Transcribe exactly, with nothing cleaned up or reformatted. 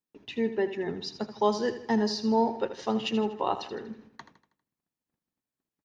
two bedrooms, a closet and a small but functional bathroom.